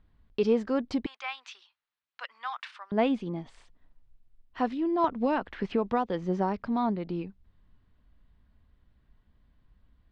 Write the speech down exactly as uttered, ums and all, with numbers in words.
It is good to be dainty, but not from laziness. Have you not worked with your brothers as I commanded you?